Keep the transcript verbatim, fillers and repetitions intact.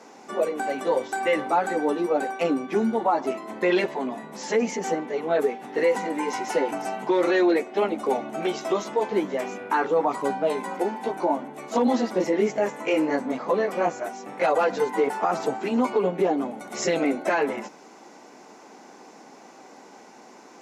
cuarenta y dos del barrio Bolívar en Jumbo Valle. Teléfono seis sesenta y nueve, trece dieciséis. Correo electrónico mis dos potrillas arroba hotmail punto com. Somos especialistas en las mejores razas, caballos de paso fino colombiano, sementales,